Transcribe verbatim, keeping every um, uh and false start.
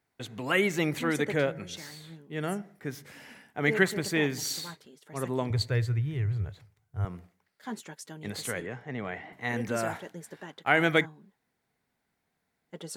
just blazing through the curtains, you know? Because, I mean, Christmas is one of the longest days of the year, isn't it? Um, Constructs don't in Australia, anyway. And uh, I remember...